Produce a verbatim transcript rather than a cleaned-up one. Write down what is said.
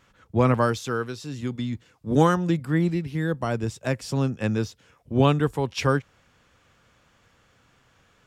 one of our services, you'll be warmly greeted here by this excellent and this wonderful church.